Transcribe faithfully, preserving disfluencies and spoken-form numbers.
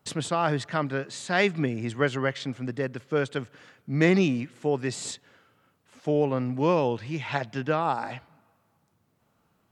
This Messiah who's come to save me, his resurrection from the dead, the first of many for this fallen world, he had to die.